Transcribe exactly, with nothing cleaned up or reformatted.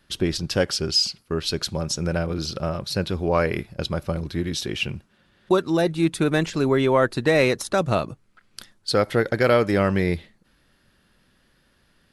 space in Texas for six months, and then I was uh, sent to Hawaii as my final duty station. What led you to eventually where you are today at StubHub? So after I got out of the Army,